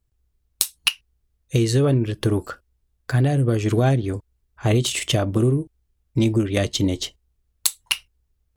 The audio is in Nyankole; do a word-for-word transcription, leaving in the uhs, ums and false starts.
Eizooba nirituruka kandi aha rubaju rwaryo hariho ekicu kya bururu n'eiguru rya kinekye.